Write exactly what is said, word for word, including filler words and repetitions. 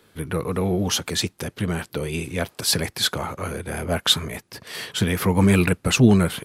Då, då orsaken sitter primärt då i hjärtats elektriska äh, där verksamhet. Så det är fråga om äldre personer